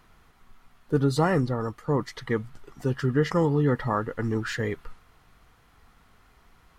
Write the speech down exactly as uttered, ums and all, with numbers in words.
The designs are an approach to give the traditional leotard a new shape.